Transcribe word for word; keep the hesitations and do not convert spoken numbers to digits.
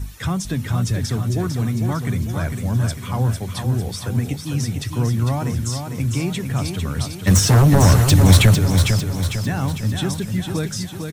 Constant Contact's award-winning marketing platform has powerful tools that make it easy to grow your audience, engage your customers, and sell more to boost your business. Now, in just a few clicks,